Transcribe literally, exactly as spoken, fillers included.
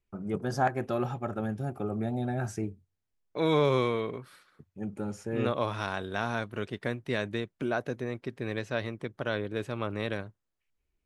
Yo pensaba que todos los apartamentos de Colombia eran así. Uf, no, Entonces, ojalá, pero qué cantidad de plata tienen que tener esa gente para vivir de esa manera.